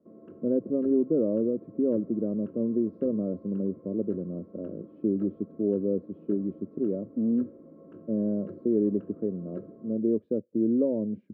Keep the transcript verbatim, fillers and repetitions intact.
Men vet du vad de gjorde då? Då tycker jag lite grann att de visar de här som de har gjort på alla bilderna. Så här, tjugo tjugotvå versus tjugo tjugotre. Mm. Eh, så är det ju lite skillnad. Men det är också att det är ju launch